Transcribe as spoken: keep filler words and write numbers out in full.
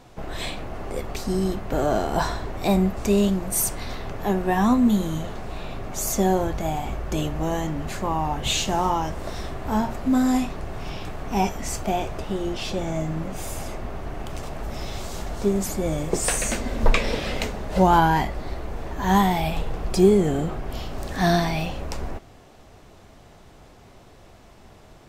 the people and things around me so that they won't fall short of my expectations. This is what I do. I